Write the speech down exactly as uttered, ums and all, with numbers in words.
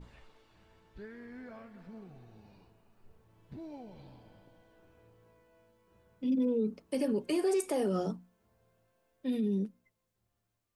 Tianfu.うん。え、でも映画自体は、うん。